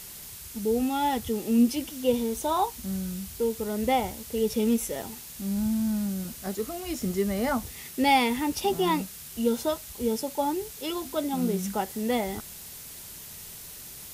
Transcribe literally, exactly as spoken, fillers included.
몸을 좀 움직이게 해서 음. 또 그런데 되게 재밌어요. 음, 아주 흥미진진해요? 네, 한 책이 음. 한 여섯, 여섯 권, 일곱 권 정도 음. 있을 것 같은데